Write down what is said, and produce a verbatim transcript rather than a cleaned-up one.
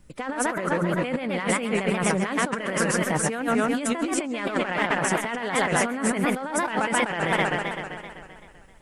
Cada sobre el Comité de Enlace Internacional sobre Resucitación y está diseñado para capacitar a las personas en todas partes para reparar.